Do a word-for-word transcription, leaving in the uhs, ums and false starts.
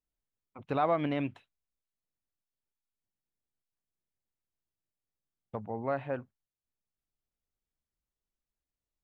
بتلعبها من امتى؟ طب والله حلو.